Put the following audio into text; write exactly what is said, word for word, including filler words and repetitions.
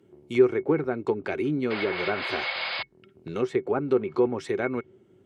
y os recuerdan con cariño y añoranza. No sé cuándo ni cómo será nuestro